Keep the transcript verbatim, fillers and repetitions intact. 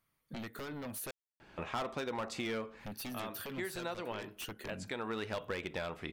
L'école n'enseigne on how to play the martillo. Um, here's another one that's going to really help break it down for you.